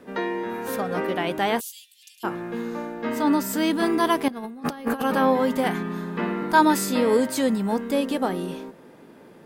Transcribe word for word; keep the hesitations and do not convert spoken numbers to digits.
そのくらいたやすいことだ。その水分だらけの重たい体を置いて、魂を宇宙に持っていけばいい。